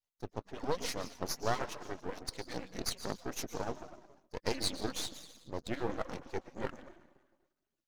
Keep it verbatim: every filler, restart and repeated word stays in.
The population has large immigrant communities from Portugal, the Azores, Madeira and Cape Verde.